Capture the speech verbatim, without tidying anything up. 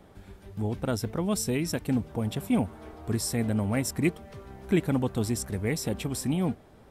vou trazer para vocês aqui no Point F um. Por isso, se ainda não é inscrito, clica no botãozinho inscrever-se e ativa o sininho